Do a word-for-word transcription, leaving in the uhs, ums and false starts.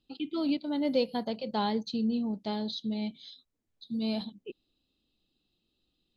ये तो ये तो मैंने देखा था कि दाल चीनी होता है उसमें। उसमें